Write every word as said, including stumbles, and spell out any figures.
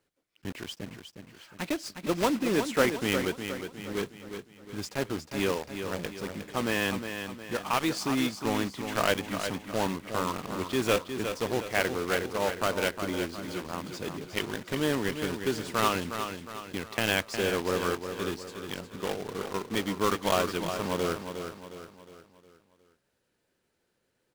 Interesting, interesting, interesting. I guess the one thing that strikes me with, with, with, with this type of deal, right, it's like you come in, you're obviously going to try to do some form of turnaround, which is a, it's a whole category, right? It's all private equity is, is around this idea. Hey, we're going to come in, we're going to turn the business around and, you know, ten X it or whatever it is, you know, goal, or, or maybe verticalize it with some other